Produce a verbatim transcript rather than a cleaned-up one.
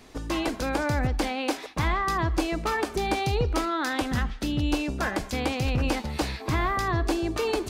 Happy birthday, happy birthday, Brian. Happy birthday, happy birthday.